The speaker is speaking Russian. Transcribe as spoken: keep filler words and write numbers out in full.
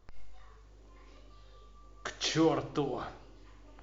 к черту